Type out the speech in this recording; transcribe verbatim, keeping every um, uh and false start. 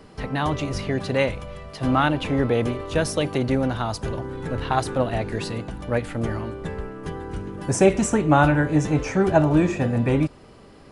Technology is here today to monitor your baby just like they do in the hospital with hospital accuracy right from your home. The Safe to Sleep monitor is a true evolution in baby